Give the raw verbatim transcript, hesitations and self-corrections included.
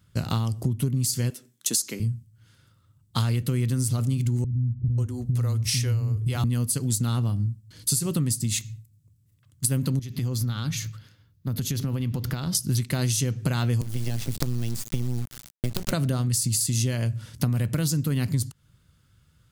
a kulturní svět český. A je to jeden z hlavních důvodů, proč já umělce uznávám. Co si o tom myslíš? Vzhledem tomu, že ty ho znáš, natočili jsme o něm podcast, říkáš, že právě ho viděláš v tom mainstreamu. Je to pravda? Myslíš si, že tam reprezentuje nějakým způsobem